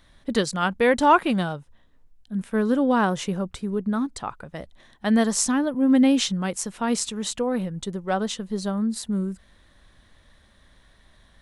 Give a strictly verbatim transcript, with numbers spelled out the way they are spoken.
It does not bear talking of." And for a little while she hoped he would not talk of it, and that a silent rumination might suffice to restore him to the relish of his own smooth